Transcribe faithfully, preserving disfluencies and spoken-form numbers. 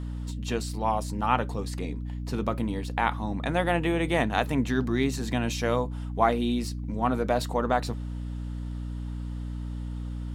just lost not a close game to the Buccaneers at home, and they're going to do it again. I think Drew Brees is going to show why he's one of the best quarterbacks of